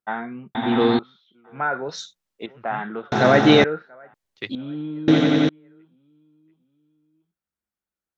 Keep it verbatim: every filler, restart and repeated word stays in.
están los magos, están los caballeros sí. y